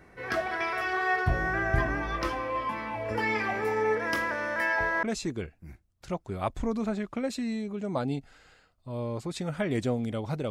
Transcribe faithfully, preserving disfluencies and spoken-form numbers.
클래식을 음. 틀었고요. 앞으로도 사실 클래식을 좀 많이 어, 소싱을 할 예정이라고 하더라고요.